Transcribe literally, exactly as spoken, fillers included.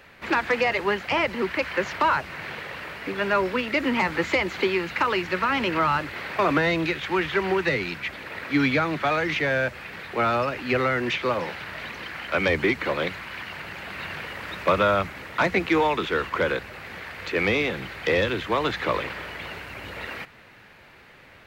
Not forget it was Ed who picked the spot, even though we didn't have the sense to use Cully's divining rod. Well, a man gets wisdom with age. You young fellas, uh, well, you learn slow. That may be, Cully. But, uh, I think you all deserve credit. Timmy and Ed as well as Cully.